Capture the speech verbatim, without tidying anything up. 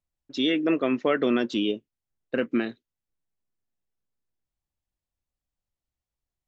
चाहिए, एकदम कंफर्ट होना चाहिए ट्रिप में।